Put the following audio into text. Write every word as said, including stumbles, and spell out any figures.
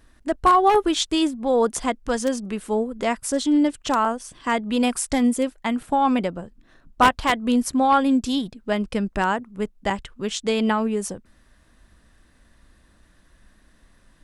The power which these boards had possessed before the accession of Charles had been extensive and formidable, but had been small indeed when compared with that which they now usurp.